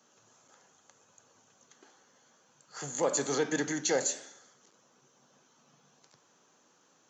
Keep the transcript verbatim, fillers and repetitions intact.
Хватит уже переключать!